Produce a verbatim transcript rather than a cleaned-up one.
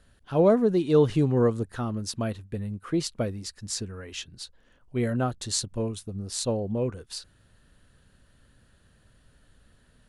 However the ill humor of the Commons might have been increased by these considerations, we are not to suppose them the sole motives.